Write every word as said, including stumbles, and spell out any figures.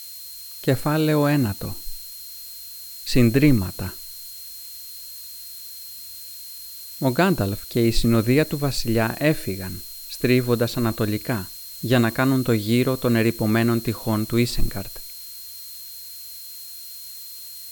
Κεφάλαιο ένατο. Συντρίμματα. Ο Γκάνταλφ και η συνοδεία του βασιλιά έφυγαν, στρίβοντας ανατολικά, για να κάνουν το γύρο των ερειπωμένων τυχών του Ίσενγκαρντ.